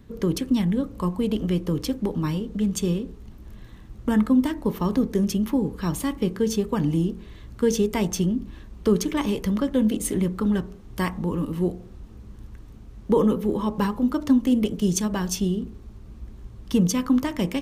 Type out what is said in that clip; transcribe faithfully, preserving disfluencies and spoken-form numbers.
Tổ chức nhà nước có quy định về tổ chức bộ máy, biên chế. Đoàn công tác của Phó Thủ tướng Chính phủ khảo sát về cơ chế quản lý, cơ chế tài chính, tổ chức lại hệ thống các đơn vị sự nghiệp công lập tại Bộ Nội vụ. Bộ Nội vụ họp báo cung cấp thông tin định kỳ cho báo chí. Kiểm tra công tác cải cách